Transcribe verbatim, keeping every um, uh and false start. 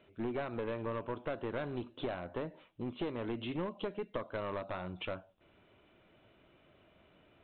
Le gambe vengono portate rannicchiate insieme alle ginocchia che toccano la pancia.